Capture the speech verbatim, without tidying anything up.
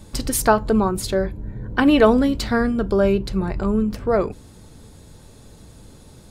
To stop the monster, I need only turn the blade to my own throat.